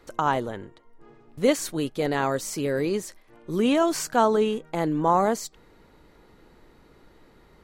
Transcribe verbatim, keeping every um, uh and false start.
Island. This week in our series, Leo Scully and Morris